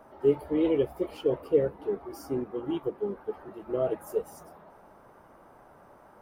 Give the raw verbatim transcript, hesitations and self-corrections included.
They created a fictional character who seemed believable but who did not exist.